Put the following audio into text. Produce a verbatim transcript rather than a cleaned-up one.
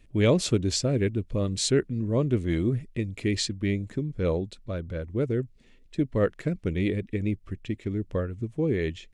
We also decided upon certain rendezvous in case of being compelled by bad weather to part company at any particular part of the voyage,